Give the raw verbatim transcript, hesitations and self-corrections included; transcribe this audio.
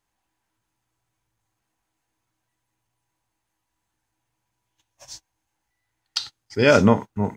So yeah, not not